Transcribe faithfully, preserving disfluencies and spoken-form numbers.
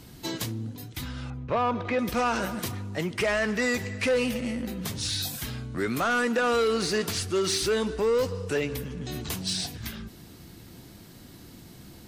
Pumpkin pie and candy canes remind us it's the simple things